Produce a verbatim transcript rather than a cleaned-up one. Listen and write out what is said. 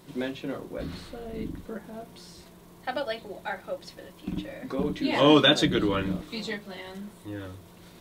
mention our website, perhaps? How about, like, our hopes for the future? Go to... Yeah. Oh, that's a good one. Future plans. Yeah.